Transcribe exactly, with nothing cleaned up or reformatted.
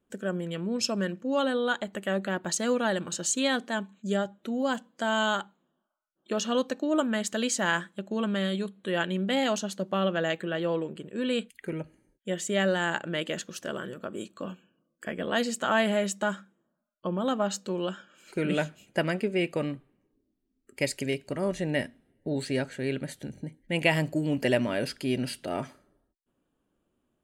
Instagramin ja muun somen puolella, että käykääpä seurailemassa sieltä. Ja tuota, jos haluatte kuulla meistä lisää ja kuulla meidän juttuja, niin B-osasto palvelee kyllä joulunkin yli. Kyllä. Ja siellä me keskustellaan joka viikko kaikenlaisista aiheista omalla vastuulla. Kyllä. Tämänkin viikon keskiviikkona on sinne uusi jakso ilmestynyt, niin menkäähän kuuntelemaan, jos kiinnostaa.